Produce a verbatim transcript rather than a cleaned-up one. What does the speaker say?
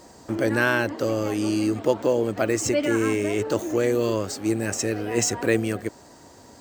Campeonato y un poco me parece que estos juegos vienen a ser ese premio que